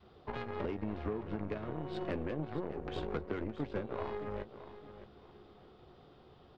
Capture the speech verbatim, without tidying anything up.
Ladies' robes and gowns and men's robes for thirty percent off.